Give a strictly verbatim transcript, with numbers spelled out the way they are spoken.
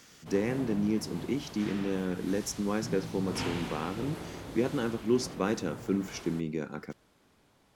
Dan, der Nils und ich, die in der letzten Wise Guys Formation waren, wir hatten einfach Lust, weiter fünfstimmige A Cappella